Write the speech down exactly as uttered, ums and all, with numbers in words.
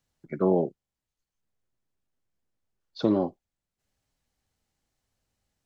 だけど、その、